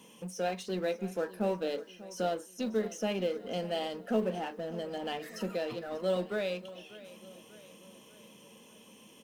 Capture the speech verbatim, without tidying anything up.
So actually right before COVID, so I was super excited, and then COVID happened, and then I took a, you know, a little break.